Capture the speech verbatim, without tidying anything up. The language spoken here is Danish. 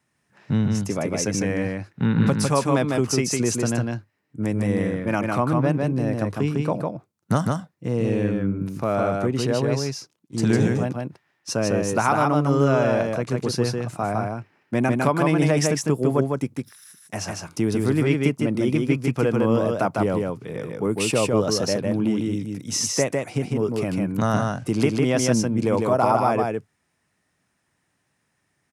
Mm, altså, det var ikke sådan øh, mm, på toppen af prioritetslisterne. Men, men, øh, men Uncommon vandt en uh, Grand Prix i går. Nå? Øh, fra British Airways. Tillykke. Så, så, så der har været noget at drikke lidt rosé og fejre. Men Uncommon er egentlig heller ikke sådan et bureau, hvor det... Altså, altså, det er jo selvfølgelig, selvfølgelig vigtigt, men det er ikke vigtigt på den måde, at der bliver øh, workshoppet og sat alt muligt i, i stand hen mod Cannes. Det er lidt mere sådan, vi laver godt arbejde